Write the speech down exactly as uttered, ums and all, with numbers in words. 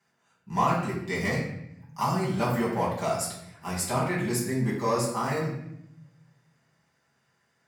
Mark लिखते हैं, I love your podcast. I started listening because I am